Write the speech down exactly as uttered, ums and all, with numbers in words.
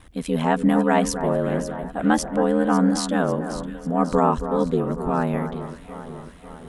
If you have no rice boiler, but must boil it on the stove, more broth will be required.